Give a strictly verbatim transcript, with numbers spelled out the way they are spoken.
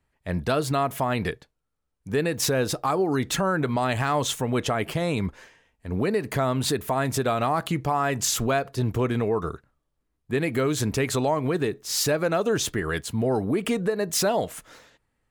and does not find it. Then it says, I will return to my house from which I came, and when it comes, it finds it unoccupied, swept, and put in order. Then it goes and takes along with it seven other spirits more wicked than itself,